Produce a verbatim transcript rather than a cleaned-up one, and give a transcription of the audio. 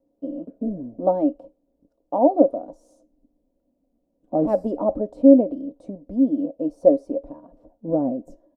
like all of us have the opportunity to be a sociopath. Right.